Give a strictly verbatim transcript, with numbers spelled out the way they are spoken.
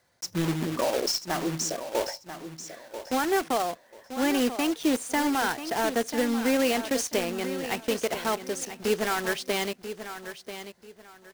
meeting your goals. That would be so cool. That would be so cool. Wonderful. Winnie, thank you so much. Uh, that's been really interesting, and I think it helped us deepen our understanding.